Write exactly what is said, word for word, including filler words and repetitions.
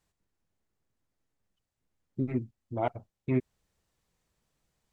مم. معاك.